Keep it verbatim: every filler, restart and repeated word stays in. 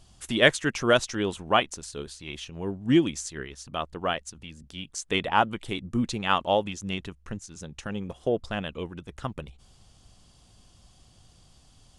If the Extraterrestrials Rights Association were really serious about the rights of these geeks, they'd advocate booting out all these native princes and turning the whole planet over to the company.